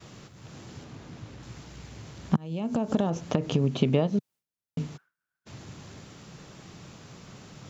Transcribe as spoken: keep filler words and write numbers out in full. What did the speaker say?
А я как раз таки у тебя